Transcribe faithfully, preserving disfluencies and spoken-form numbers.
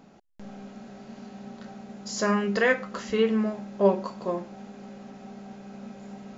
саундтрек к фильму окко